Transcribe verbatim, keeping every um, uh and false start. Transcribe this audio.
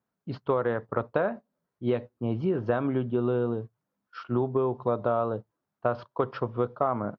Історія про те, як князі землю ділили, шлюби укладали та з кочовиками